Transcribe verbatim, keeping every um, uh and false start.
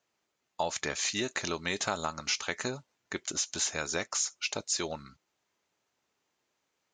Auf der vier Kilometer langen Strecke gibt es bisher sechs Stationen.